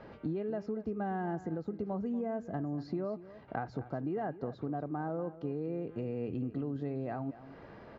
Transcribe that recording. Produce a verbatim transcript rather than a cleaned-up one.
Y en las últimas, en los últimos días anunció a sus candidatos, un armado que eh, incluye a un